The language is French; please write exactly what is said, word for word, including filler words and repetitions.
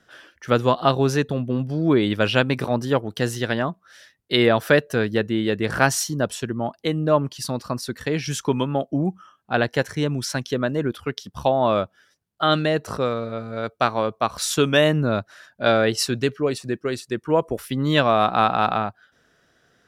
tu vas devoir arroser ton bambou et il va jamais grandir ou quasi rien. Et en fait, il y a des, il y a des racines absolument énormes qui sont en train de se créer jusqu'au moment où, à la quatrième ou cinquième année, le truc, il prend euh, un mètre euh, par, par semaine. Euh, il se déploie, il se déploie, il se déploie pour finir à, à, à,